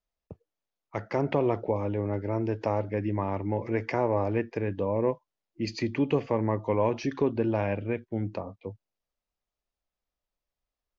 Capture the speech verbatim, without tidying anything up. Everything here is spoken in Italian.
Accanto alla quale una grande targa di marmo recava a lettere d'oro Istituto Farmacologico della R.